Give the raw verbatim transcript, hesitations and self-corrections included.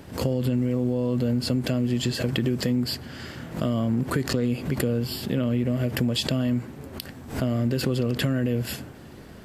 cold in real world, and sometimes you just have to do things um, quickly because, you know, you don't have too much time. Uh, this was an alternative